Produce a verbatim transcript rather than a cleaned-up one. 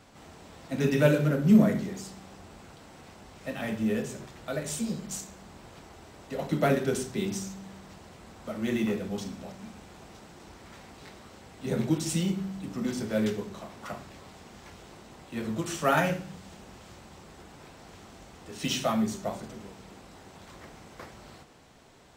and the development of new ideas. And ideas are like seeds. They occupy little space, but really they're the most important. You have a good seed, you produce a valuable crop. You have a good fry, the fish farm is profitable.